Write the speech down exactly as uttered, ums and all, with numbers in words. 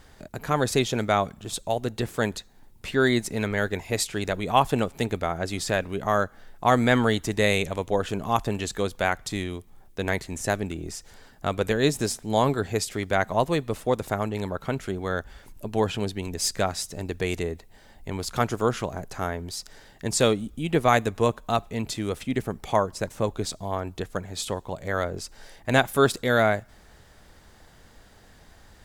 a conversation about just all the different periods in American history that we often don't think about. As you said, we our our memory today of abortion often just goes back to the nineteen seventies. Uh, but there is this longer history back all the way before the founding of our country where abortion was being discussed and debated and was controversial at times. And so you divide the book up into a few different parts that focus on different historical eras. And that first era